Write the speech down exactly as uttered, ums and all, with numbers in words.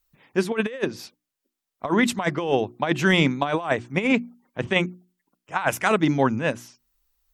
This is what it is. I'll reach my goal, my dream, my life. Me, I think, God, it's got to be more than this.